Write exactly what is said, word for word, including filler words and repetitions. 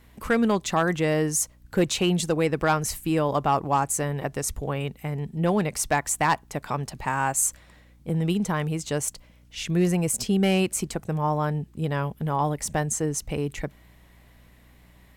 criminal charges could change the way the Browns feel about Watson at this point, and no one expects that to come to pass. In the meantime, he's just schmoozing his teammates. He took them all on, you know, an all expenses paid trip.